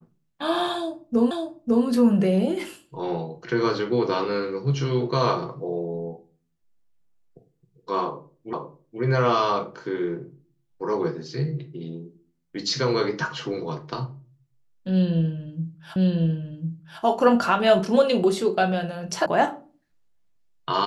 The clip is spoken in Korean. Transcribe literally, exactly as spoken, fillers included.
너무, 너무 좋은데? 어, 그래가지고 나는 호주가, 어, 뭔가, 우리나라 우리나라 그, 뭐라고 해야 되지? 이 위치 감각이 딱 좋은 것 같다? 음, 음. 어, 그럼 가면, 부모님 모시고 가면은 차 거야?